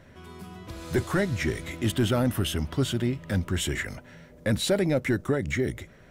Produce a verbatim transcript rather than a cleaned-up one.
The Kreg jig is designed for simplicity and precision, and setting up your Kreg jig